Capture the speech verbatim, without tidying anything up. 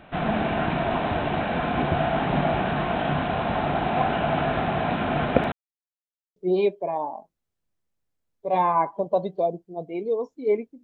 para para cantar vitória em cima dele, ou se ele que